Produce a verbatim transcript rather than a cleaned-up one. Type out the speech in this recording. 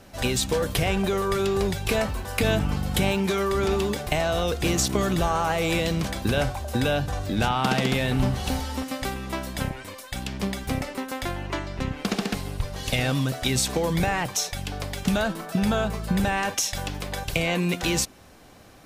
is for kangaroo, k, k, kangaroo. L is for lion, l, l, lion. M is for mat, m, m, mat. N is